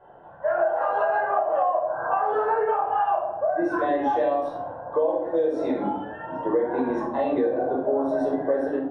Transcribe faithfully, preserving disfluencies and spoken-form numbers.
This man shouts, "God curse him," directing his anger at the voices of President